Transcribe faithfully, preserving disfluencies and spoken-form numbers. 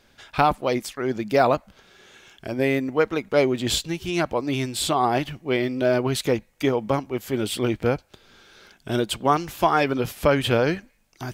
halfway through the gallop. And then Weblik Bay were just sneaking up on the inside when uh, Westgate Girl bumped with Finnish Looper. And it's one five and a photo. I